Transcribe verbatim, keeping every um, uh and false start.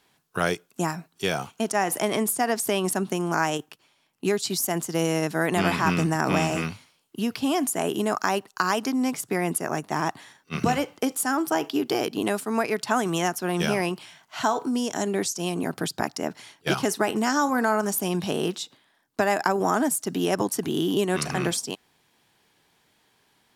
right? Yeah. Yeah. It does. And instead of saying something like, you're too sensitive or it never mm-hmm, happened that mm-hmm. way, you can say, you know, I, I didn't experience it like that, mm-hmm. but it, it sounds like you did, you know, from what you're telling me, that's what I'm yeah. hearing. Help me understand your perspective yeah. because right now we're not on the same page, but I, I want us to be able to be, you know, mm-hmm. to understand.